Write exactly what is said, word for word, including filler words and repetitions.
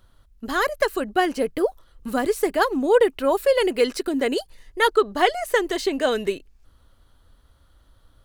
భారత ఫుట్బాల్ జట్టు వరుసగా మూడు ట్రోఫీలను గెలుచుకుందని నాకు భలే సంతోషంగా ఉంది.